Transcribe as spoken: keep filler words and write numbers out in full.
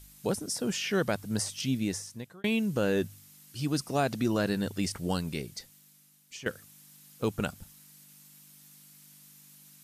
Wasn't so sure about the mischievous snickering, but he was glad to be let in at least one gate. Sure, open up.